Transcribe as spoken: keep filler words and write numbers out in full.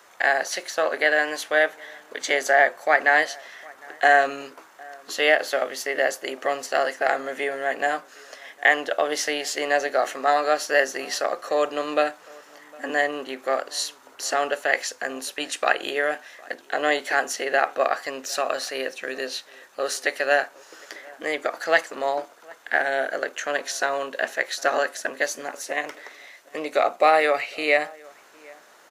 uh, six altogether in this wave, which is uh, quite nice. Um, so yeah, so obviously there's the bronze Dalek that I'm reviewing right now, and obviously seeing as I got it from Argos, there's the sort of code number, and then you've got sound effects and speech by era. I know you can't see that, but I can sort of see it through this little sticker there. And then you've got collect them all, uh, electronic sound F X Daleks, I'm guessing that's saying. Then you've got a bio here,